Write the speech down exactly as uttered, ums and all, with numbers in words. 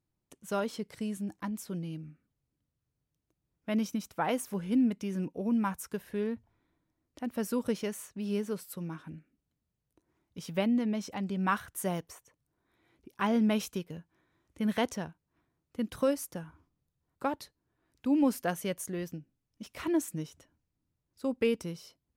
solche Krisen anzunehmen. Wenn ich nicht weiß, wohin mit diesem Ohnmachtsgefühl, dann versuche ich es, wie Jesus zu machen. Ich wende mich an die Macht selbst, die Allmächtige, den Retter, den Tröster. Gott, du musst das jetzt lösen. Ich kann es nicht. So bete ich,